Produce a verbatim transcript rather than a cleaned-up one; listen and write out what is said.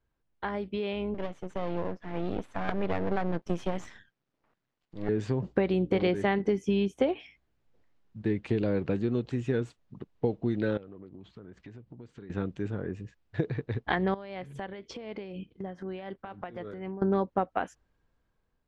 Ay, bien, gracias a Dios. Ahí estaba mirando las noticias. Eso, Súper no, de, interesantes, ¿sí viste? de que la verdad yo noticias poco y nada no me gustan, es que son como estresantes a veces. Ah, no, vea, está re chévere. La subida del Papa, ya Última- tenemos nuevos papas.